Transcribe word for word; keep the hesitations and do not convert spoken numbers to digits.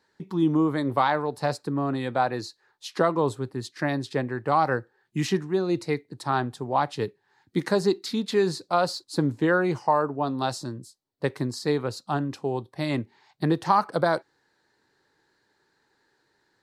deeply moving viral testimony about his struggles with his transgender daughter, you should really take the time to watch it because it teaches us some very hard-won lessons that can save us untold pain. And to talk about